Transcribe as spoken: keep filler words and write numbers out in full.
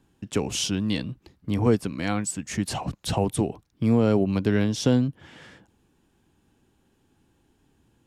九十年，你会怎么样子去操操作？因为我们的人生